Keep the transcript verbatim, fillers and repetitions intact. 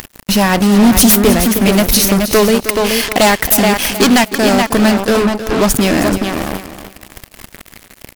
žádný jiný příspěvek mi nepřišlo tolik reakcí. Jednak koment, vlastně